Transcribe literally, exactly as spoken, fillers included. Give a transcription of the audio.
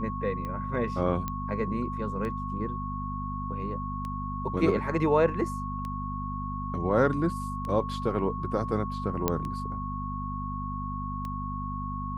التاني ماشي. اه الحاجه دي فيها زراير كتير وهي اوكي ولا الحاجه دي وايرلس. وايرلس؟ اه بتشتغل و... بتاعتي انا بتشتغل وايرلس. اه